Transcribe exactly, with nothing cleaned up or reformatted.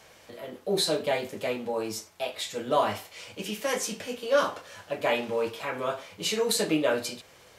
and also gave the Game Boys extra life. If you fancy picking up a Game Boy camera, it should also be noted